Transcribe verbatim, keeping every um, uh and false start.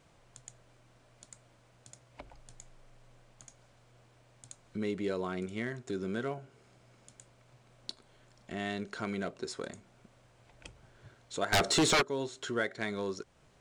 maybe a line here through the middle and coming up this way. So I have two circles, two rectangles,